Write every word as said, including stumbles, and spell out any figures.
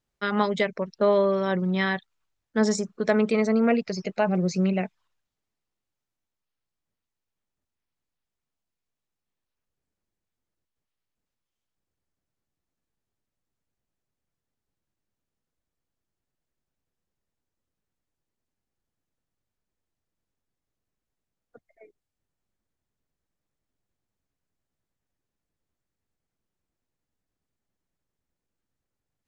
a maullar por todo, a aruñar. No sé si tú también tienes animalitos y te pasa algo similar.